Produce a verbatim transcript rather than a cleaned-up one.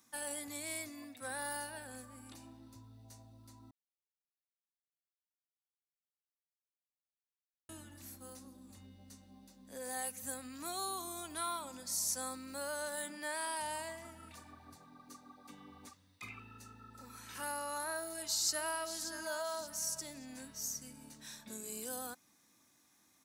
Shining bright. Beautiful, like the moon on a summer night. Oh, how I wish I was lost in the sea of your